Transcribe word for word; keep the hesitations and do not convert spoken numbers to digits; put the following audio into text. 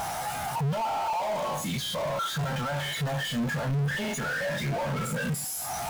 Not all of these folks have a direct connection to any particular anti-war movements.